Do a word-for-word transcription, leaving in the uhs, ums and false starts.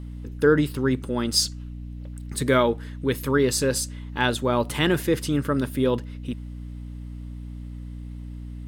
thirty-three points to go with three assists as well. ten of fifteen from the field. He